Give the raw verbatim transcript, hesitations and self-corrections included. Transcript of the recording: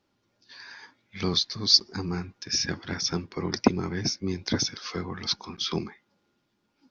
Los dos amantes se abrazan por última vez mientras el fuego los consume.